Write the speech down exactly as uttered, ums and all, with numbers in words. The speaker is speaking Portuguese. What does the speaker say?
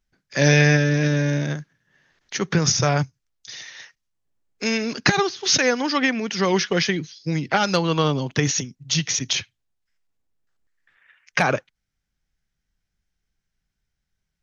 É... Deixa eu pensar. Hum, cara, eu não sei, eu não joguei muitos jogos que eu achei ruim. Ah, não, não, não, não, não, tem sim. Dixit. Cara,